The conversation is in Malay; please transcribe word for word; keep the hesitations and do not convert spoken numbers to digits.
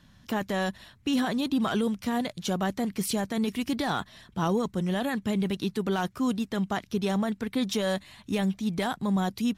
Kata pihaknya dimaklumkan Jabatan Kesihatan Negeri Kedah bahawa penularan pandemik itu berlaku di tempat kediaman pekerja yang tidak mematuhi